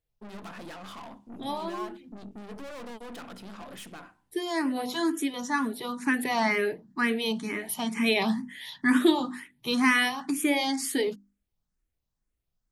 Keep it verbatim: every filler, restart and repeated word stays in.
没有把它养好，你哦，的你你的多肉都长得挺好的是吧？对呀，我就基本上我就放在外面给它晒太阳，然后给它一些水